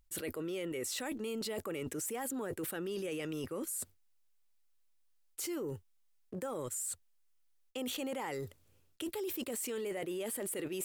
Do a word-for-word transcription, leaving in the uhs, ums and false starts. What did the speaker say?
Recomiendes Shark Ninja con entusiasmo a tu familia y amigos. dos. dos. En general, ¿qué calificación le darías al servicio